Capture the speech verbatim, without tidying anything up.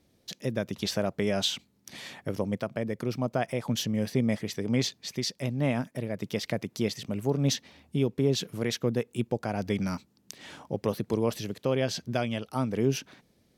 εντατικής θεραπείας. εβδομήντα πέντε κρούσματα έχουν σημειωθεί μέχρι στιγμής στις εννέα εργατικές κατοικίες της Μελβούρνης, οι οποίες βρίσκονται υπό καραντίνα. Ο πρωθυπουργός της Βικτόριας, Ντάνιελ Άντριους,